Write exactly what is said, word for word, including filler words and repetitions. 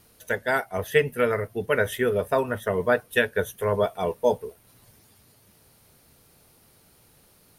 Destacar el centre de recuperació de fauna salvatge que es troba al poble.